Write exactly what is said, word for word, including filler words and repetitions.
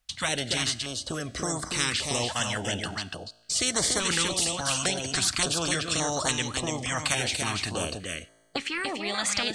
strategies to improve cash flow on your rentals. See the show notes for a link to schedule your call and improve your cash flow today. If you're a real estate